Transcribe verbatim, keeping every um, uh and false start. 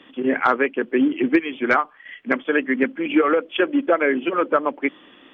avec le pays Venezuela. Il a que il y a plusieurs autres chefs d'État dans la région, notamment